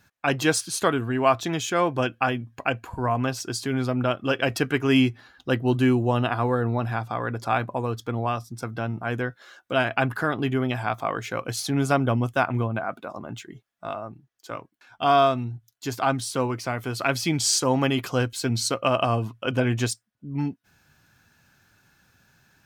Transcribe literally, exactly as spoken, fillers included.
I just started rewatching a show, but I I promise as soon as I'm done, like I typically like will do one hour and one half hour at a time, although it's been a while since I've done either. But I, I'm currently doing a half hour show. As soon as I'm done with that, I'm going to Abbott Elementary. Um, so um, just I'm so excited for this. I've seen so many clips and so uh, of that are just.